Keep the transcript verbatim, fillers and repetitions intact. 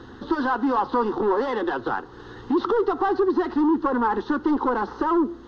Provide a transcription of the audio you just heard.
O senhor já viu açougue com orelha, Bezzari? Escuta, faz o obséquio me informar. O senhor tem coração?